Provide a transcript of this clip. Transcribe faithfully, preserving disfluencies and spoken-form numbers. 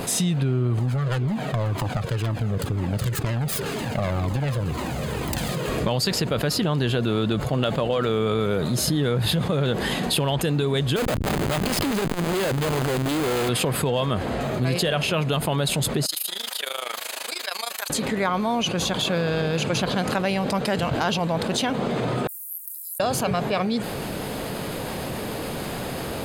Merci de vous joindre à nous euh, pour partager un peu votre, votre expérience euh, de la journée. Bah on sait que c'est pas facile hein, déjà de, de prendre la parole euh, ici euh, sur, euh, sur l'antenne de White Job. Alors qu'est-ce que vous attendiez à venir aujourd'hui euh, sur le forum ? Vous ouais. étiez à la recherche d'informations spécifiques euh... Oui, bah moi particulièrement, je recherche, euh, je recherche un travail en tant qu'agent d'entretien. Là, ça m'a permis